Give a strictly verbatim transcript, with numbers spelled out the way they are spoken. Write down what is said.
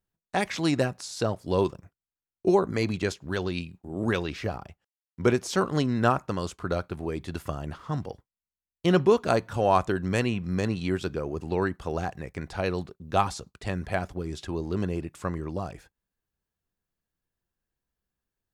Actually, that's self-loathing. Or maybe just really, really shy. But it's certainly not the most productive way to define humble. In a book I co-authored many, many years ago with Lori Palatnik entitled Gossip, ten Pathways to Eliminate It from Your Life,